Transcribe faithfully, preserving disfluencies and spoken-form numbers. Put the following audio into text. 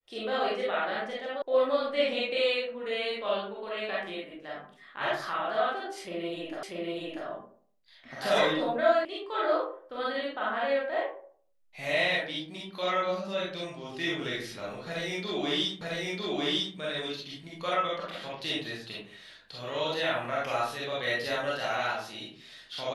কিংবা ওই যে বাগান যেটা ওর মধ্যে হেঁটে ঘুরে গল্প করে কাটিয়ে দিতাম। আর খাওয়া দাওয়া তো ছেড়েই দাও ছেড়েই দাও। আচ্ছা, তোমরা পিকনিক করো তোমাদের ওই পাহাড়ে ওটায়? হ্যাঁ, পিকনিক করার কথা তো একদম বলতেই ভুলে গেছিলাম। ওখানে কিন্তু ওই ওখানে কিন্তু ওই মানে ওই পিকনিক করার ব্যাপারটা সবচেয়ে ইন্টারেস্টিং। ধরো যে আমরা ক্লাসে বা ব্যাচে আমরা যারা আছি, সবাই